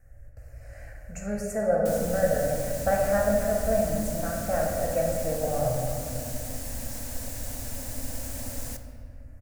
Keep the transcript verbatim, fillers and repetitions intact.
Drusilla was murdered by having her brains knocked out against a wall.